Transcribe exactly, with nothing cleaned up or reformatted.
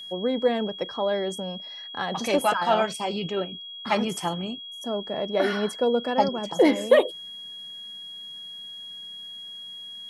rebrand with the colors and uh, just okay, what style. Colors are you doing? Can oh, you tell me? So good. Yeah, you need to go look at our website.